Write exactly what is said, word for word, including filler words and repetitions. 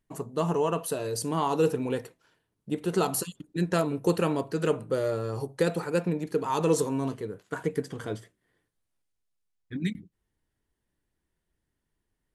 في الظهر ورا بس اسمها عضله الملاكم. دي بتطلع بسبب ان انت من كتر ما بتضرب آه، هوكات وحاجات من دي، بتبقى عضله صغننه كده تحت الكتف الخلفي. فاهمني؟